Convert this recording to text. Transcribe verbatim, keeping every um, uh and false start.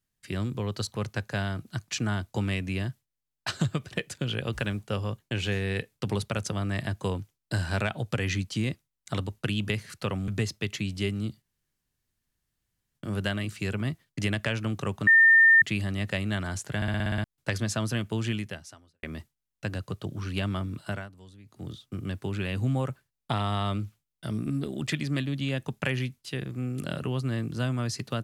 film, bolo to skôr taká akčná komédia, pretože okrem toho, že to bolo spracované ako hra o prežitie, alebo príbeh, v ktorom bezpečí deň v danej firme, kde na každom kroku číha nejaká iná nástroj, tak sme samozrejme použili tá, samozrejme, tak ako to už ja mám rád vo zvyku, sme použili aj humor a učili sme ľudí, ako prežiť rôzne zaujímavé situácie